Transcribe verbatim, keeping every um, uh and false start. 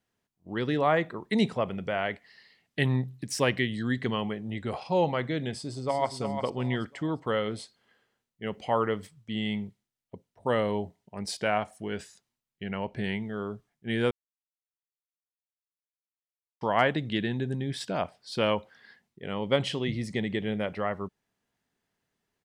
really like, or any club in the bag. And it's like a eureka moment, and you go, oh my goodness, this is awesome. This is awesome. But when you're tour pros, you know, part of being a pro on staff with, you know, a Ping or any other, try to get into the new stuff. So, you know, eventually he's going to get into that driver.